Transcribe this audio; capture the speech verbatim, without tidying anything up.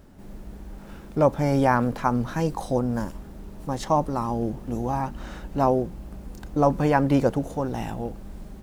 เราพยายามทำให้คนน่ะมาชอบเราหรือว่าเราเราพยายามดีกับทุกคนแล้ว